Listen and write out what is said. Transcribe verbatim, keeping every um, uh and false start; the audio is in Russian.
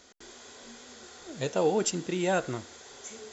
это очень приятно